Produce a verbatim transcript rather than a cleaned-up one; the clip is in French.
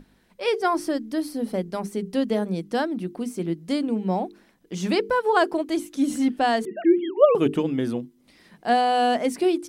Et dans ce, de ce fait, dans ces deux derniers tomes, du coup, c'est le dénouement. Je vais pas vous raconter ce qui s'y passe. Retourne maison. Euh, est-ce que